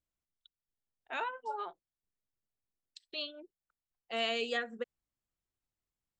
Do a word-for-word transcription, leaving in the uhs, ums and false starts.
Ah, sim. É, e às